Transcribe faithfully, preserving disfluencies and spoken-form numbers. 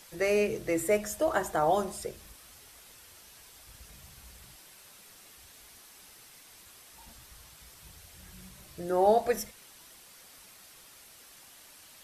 de, de sexto hasta once. No, pues